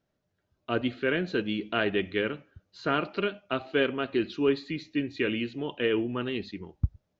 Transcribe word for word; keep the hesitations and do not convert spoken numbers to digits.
A differenza di Heidegger, Sartre afferma che il suo esistenzialismo è umanesimo.